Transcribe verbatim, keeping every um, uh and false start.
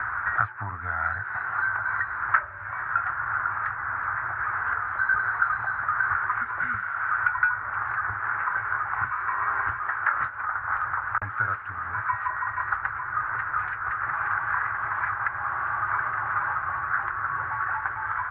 a spurgare. Temperature.